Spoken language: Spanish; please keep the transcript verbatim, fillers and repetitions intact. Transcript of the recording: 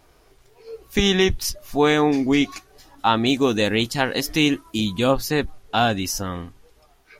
Phillips fue un Whig, amigo de Richard Steele y Joseph Addison.